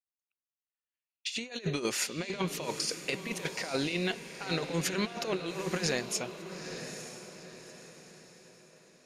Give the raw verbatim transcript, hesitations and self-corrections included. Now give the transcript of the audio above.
Shia LaBeouf, Megan Fox e Peter Cullen hanno confermato la loro presenza.